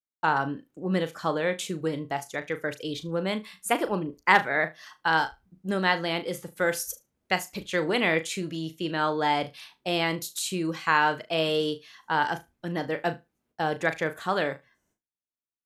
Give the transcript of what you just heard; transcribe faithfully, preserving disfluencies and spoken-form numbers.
um, woman of color to win Best Director, first Asian woman, second woman ever. Uh, Nomadland is the first Best Picture winner to be female-led and to have a, uh, a another a, a director of color